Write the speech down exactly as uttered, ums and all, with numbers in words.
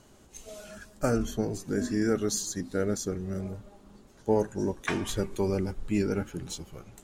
Alphonse decide resucitar a su hermano, por lo que usa toda la Piedra Filosofal.